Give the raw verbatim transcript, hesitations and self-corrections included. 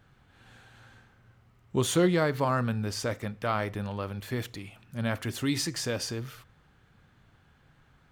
Well, Suryai Varman the Second died in eleven fifty, and after three successive